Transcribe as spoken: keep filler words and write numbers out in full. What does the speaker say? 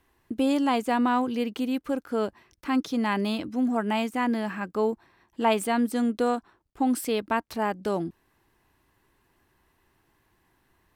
बे लाइजामाव लिरगिरिफोरखो थांखिनाने बुंहरनाय जानो हागौ लाइजामजोंद फंसे बाथ्रा दं.